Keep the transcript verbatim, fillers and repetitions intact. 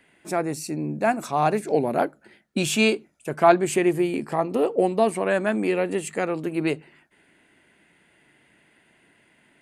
Hadisinden hariç olarak işi işte kalbi şerifi yıkandı, ondan sonra hemen miraca çıkarıldı gibi